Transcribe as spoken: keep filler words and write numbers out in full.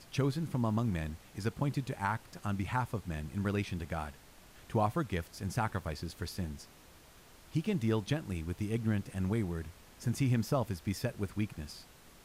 chosen from among men, is appointed to act on behalf of men in relation to God, to offer gifts and sacrifices for sins. He can deal gently with the ignorant and wayward, since he himself is beset with weakness.